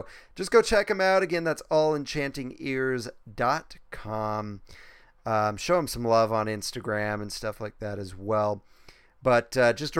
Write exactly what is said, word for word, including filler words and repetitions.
just go check them out. Again, that's all enchanting ears dot com. Um, show them some love on Instagram and stuff like that as well. But uh, just a